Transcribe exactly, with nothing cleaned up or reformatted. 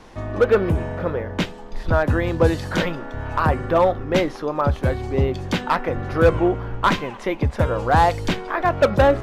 Look at me. Come here. It's not green, but it's green. I don't miss with my stretch big. I can dribble. I can take it to the rack. I got the best